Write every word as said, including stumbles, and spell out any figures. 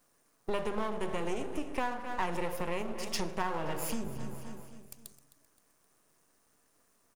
La damonda dall'etica ha il referent tschentau alla fin.